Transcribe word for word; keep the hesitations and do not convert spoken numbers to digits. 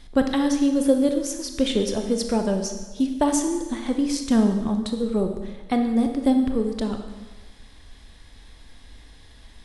But as he was a little suspicious of his brothers, he fastened a heavy stone onto the rope and let them pull it up.